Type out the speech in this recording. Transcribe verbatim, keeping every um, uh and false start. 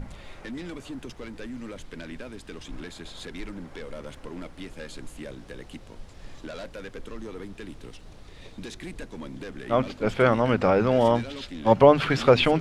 En mil novecientos cuarenta y uno las penalidades de los ingleses se vieron empeoradas por una pieza esencial del equipo, la lata de petróleo de veinte litros. Descrita como endeble. Non, tout à fait, non mais t'as raison, hein. En parlant de frustration,